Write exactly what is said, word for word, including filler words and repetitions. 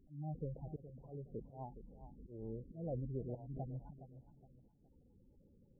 น่าเสียดายที่ผมก็รู้สึกว่าโอ้เมื่อไหร่มันถูกล้อมกันนะครับ